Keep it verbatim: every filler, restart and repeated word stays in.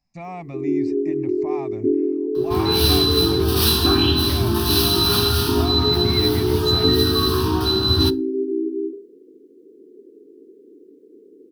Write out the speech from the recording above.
Son believes in the Father. Why is that going on? Father can be an intercessor.